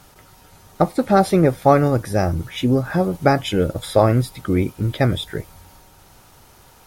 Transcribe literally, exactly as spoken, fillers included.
After passing her final exam she will have a Bachelor of Science degree in chemistry.